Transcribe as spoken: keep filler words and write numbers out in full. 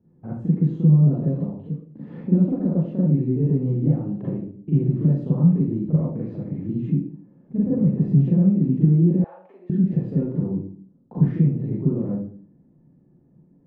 ragazze che sono andate a Tokyo e la sua capacità di rivedere negli altri il riflesso anche dei propri sacrifici le permette sinceramente di gioire anche dei successi altrui, cosciente che quello